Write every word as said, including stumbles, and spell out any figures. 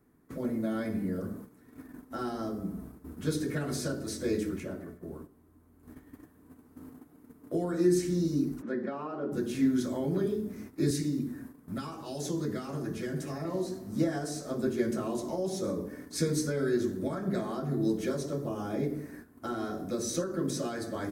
twenty-nine here, um, just to kind of set the stage for chapter four. Or is he the God of the Jews only? Is he not also the God of the Gentiles? Yes, of the Gentiles also, since there is one God who will justify uh, the circumcised by